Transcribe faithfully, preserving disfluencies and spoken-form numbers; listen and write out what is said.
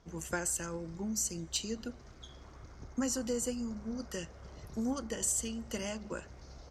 faça algum sentido, mas o desenho muda, muda sem trégua.